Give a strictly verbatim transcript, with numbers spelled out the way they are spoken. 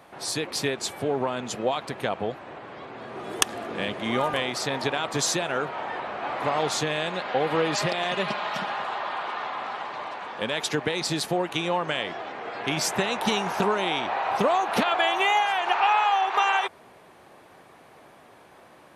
Six hits, four runs, walked a couple. And Guillorme sends it out to center. Carlson over his head. And extra bases for Guillorme. He's thanking three. Throw coming in.